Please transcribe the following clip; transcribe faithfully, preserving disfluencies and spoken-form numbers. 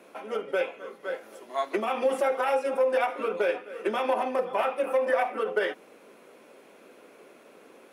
Ahlul Bayt. Imam Musa Kazim from the Ahlul Bayt. Imam Muhammad Baqir from the Ahlul Bayt.